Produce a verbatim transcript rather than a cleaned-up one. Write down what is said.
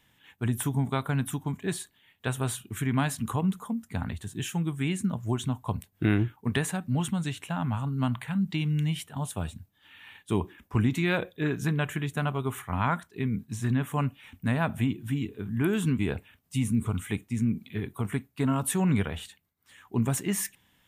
weil die Zukunft gar keine Zukunft ist. Das, was für die meisten kommt, kommt gar nicht. Das ist schon gewesen, obwohl es noch kommt. Mhm. Und deshalb muss man sich klar machen, man kann dem nicht ausweichen. So, Politiker äh, sind natürlich dann aber gefragt im Sinne von, naja, wie, wie lösen wir diesen Konflikt, diesen äh, Konflikt generationengerecht? Und was ist